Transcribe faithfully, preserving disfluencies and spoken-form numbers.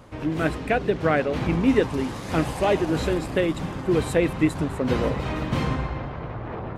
We must cut the bridle immediately and fly to the descent stage to a safe distance from the road.